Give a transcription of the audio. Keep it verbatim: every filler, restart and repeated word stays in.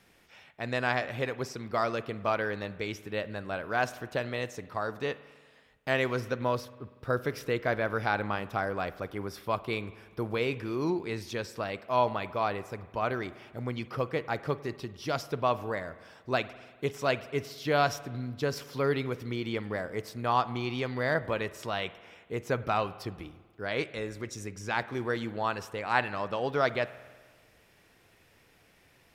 And then I hit it with some garlic and butter and then basted it and then let it rest for ten minutes and carved it. And it was the most perfect steak I've ever had in my entire life. Like, it was fucking, the Wagyu is just like, oh my God, it's like buttery. And when you cook it, I cooked it to just above rare. Like, it's like, it's just, just flirting with medium rare. It's not medium rare, but it's like, it's about to be, right? Is, which is exactly where you want to stay. I don't know. The older I get,